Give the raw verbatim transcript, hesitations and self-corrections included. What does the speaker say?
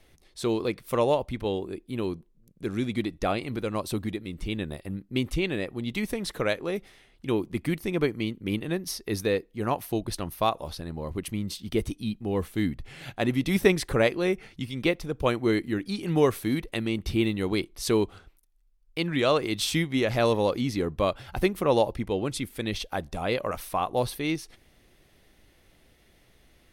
So like for a lot of people, you know, they're really good at dieting, but they're not so good at maintaining it. And maintaining it, when you do things correctly, you know, the good thing about main- maintenance is that you're not focused on fat loss anymore, which means you get to eat more food. And if you do things correctly, you can get to the point where you're eating more food and maintaining your weight. So in reality, it should be a hell of a lot easier. But I think for a lot of people, once you finish a diet or a fat loss phase,